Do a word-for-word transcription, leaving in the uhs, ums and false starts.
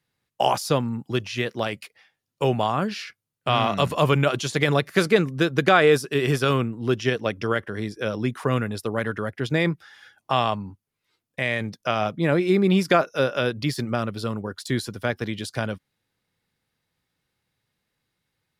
awesome, legit like homage uh, mm. of of a just again like because again the the guy is his own legit like director. He's uh, Lee Cronin is the writer director's name, um, and uh, you know I mean he's got a, a decent amount of his own works too. So the fact that he just kind of